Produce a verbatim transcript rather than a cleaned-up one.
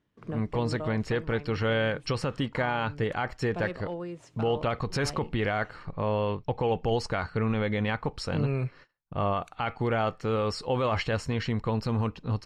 konsekvencie, pretože čo sa týka tej akcie, tak bolo to ako cez kopírák okolo Poľska, Groenewegen Jacobsen. Mm. Akurát s oveľa šťastnejším koncom, hoci